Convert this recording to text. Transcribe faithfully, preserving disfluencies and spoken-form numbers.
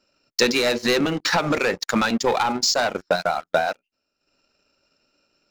dydy e ddim yn cymryd cymaint o amser fel arfer.